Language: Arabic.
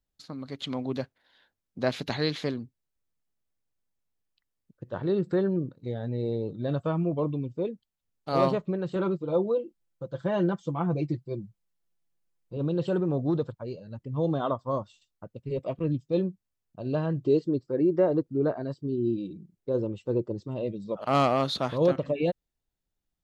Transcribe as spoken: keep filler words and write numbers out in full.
اصلا ما كانتش موجودة، ده في تحليل الفيلم. في تحليل الفيلم يعني، اللي انا فاهمه برضو من الفيلم، هو اه. شاف منة شلبي في الاول فتخيل نفسه معاها بقيه الفيلم. هي منة شلبي موجوده في الحقيقه لكن هو ما يعرفهاش، حتى في في اخر الفيلم قال لها انت اسمك فريده، قالت له لا انا اسمي كذا، مش فاكر كان اسمها ايه بالظبط. اه اه صح فهو تمام. تخيل